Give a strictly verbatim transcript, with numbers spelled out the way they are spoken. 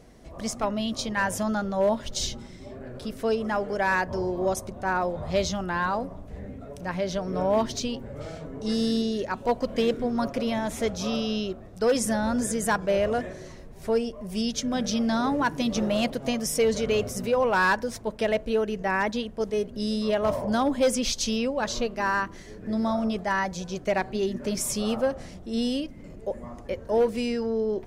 principalmente na Zona Norte, que foi inaugurado o Hospital Regional da região Norte, e há pouco tempo uma criança de dois anos, Isabela, foi vítima de não atendimento, tendo seus direitos violados, porque ela é prioridade e, poder, e ela não resistiu a chegar numa unidade de terapia intensiva e houve o,